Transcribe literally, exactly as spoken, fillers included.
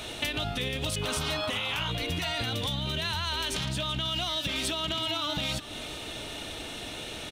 No te buscas quien te ama y te enamoras. Yo no lo